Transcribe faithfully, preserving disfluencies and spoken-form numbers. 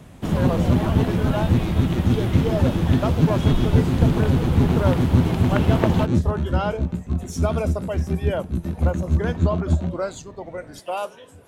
Essa relação para poder entrar no dia a dia da população que também fica presa no trânsito. Mas é uma parte extraordinária, precisava dessa parceria para essas grandes obras estruturantes junto ao governo do Estado.